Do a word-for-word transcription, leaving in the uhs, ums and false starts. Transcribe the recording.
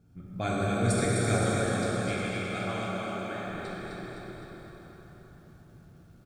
by linguistic development.